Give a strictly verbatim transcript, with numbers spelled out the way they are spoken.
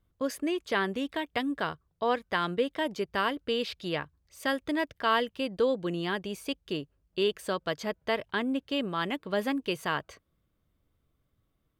उसने चाँदी का टंका और ताँबे का जिताल पेश किया, सल्तनत काल के दो बुनियादी सिक्के, एक सौ पचहत्तर अन्न के मानक वज़न के साथ।